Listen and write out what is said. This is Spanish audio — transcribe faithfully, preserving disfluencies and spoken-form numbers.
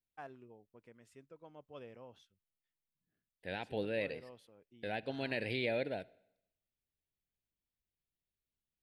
algo porque me siento como poderoso. Te Me da siento poderes, poderoso te y, da como ajá, energía, ¿verdad?